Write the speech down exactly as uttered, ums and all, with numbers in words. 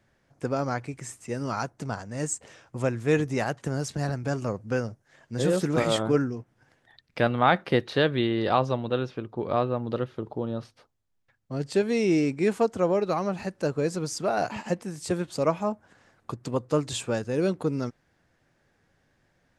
قعدت بقى مع كريستيانو، وقعدت مع ناس، وفالفيردي، قعدت مع ناس ما يعلم بيها الا ربنا. انا ايه يا شفت الوحش اسطى، كله. كان معاك تشافي اعظم مدرس في الكو اعظم مدرب في الكون يا اسطى. هو تشافي جه فترة برضو عمل حتة كويسة، بس بقى حتة تشافي بصراحة كنت بطلت شوية تقريبا. كنا